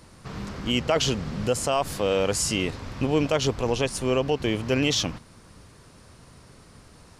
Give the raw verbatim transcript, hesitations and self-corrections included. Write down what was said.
И также ДОСААФ России. Мы будем также продолжать свою работу и в дальнейшем.